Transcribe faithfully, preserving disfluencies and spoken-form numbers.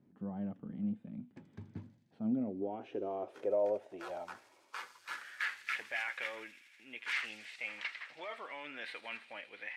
dried up or anything. So I'm going to wash it off, get all of the um, tobacco, nicotine stains. Whoever owned this at one point was a